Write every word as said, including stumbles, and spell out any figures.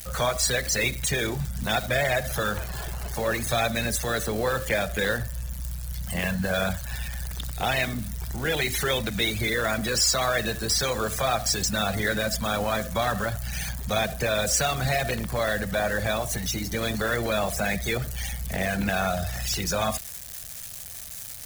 Caught six, eight two. Not bad for forty-five minutes worth of work out there. And uh, I am really thrilled to be here. I'm just sorry that the Silver Fox is not here. That's my wife, Barbara. But uh, some have inquired about her health, and she's doing very well, thank you. And uh, she's off